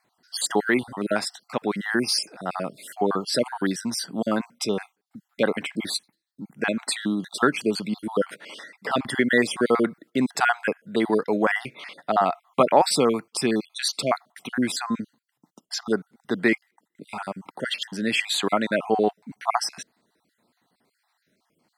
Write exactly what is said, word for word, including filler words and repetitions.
story over the last couple of years uh, for several reasons. One, to better introduce them to the church, those of you who have come to Emmaus Road in the time that they were away, uh, but also to just talk through some, some of the, the big um, questions and issues surrounding that whole process.